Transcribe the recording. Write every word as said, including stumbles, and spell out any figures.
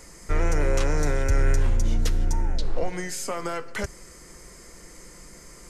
Only son that